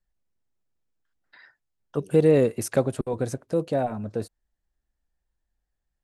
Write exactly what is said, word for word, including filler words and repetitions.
तो फिर इसका कुछ वो कर सकते हो क्या, मतलब